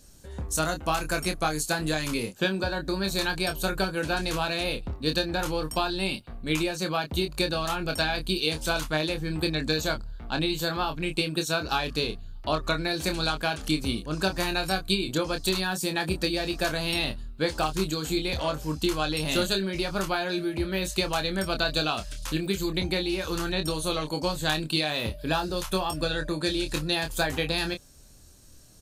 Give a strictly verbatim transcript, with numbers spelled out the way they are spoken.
सरहद पार करके पाकिस्तान जाएंगे। फिल्म गदर टू में सेना के अफसर का किरदार निभा रहे जितेंद्र बोरपाल ने मीडिया से बातचीत के दौरान बताया कि एक साल पहले फिल्म के निर्देशक अनिल शर्मा अपनी टीम के साथ आए थे और कर्नल से मुलाकात की थी। उनका कहना था कि जो बच्चे यहाँ सेना की तैयारी कर रहे हैं वे काफी जोशीले और फुर्ती वाले हैं। सोशल मीडिया पर वायरल वीडियो में इसके बारे में पता चला। फिल्म की शूटिंग के लिए उन्होंने दो सौ लड़कों को साइन किया है। फिलहाल दोस्तों, आप गदर टू के लिए कितने एक्साइटेड हैं हमें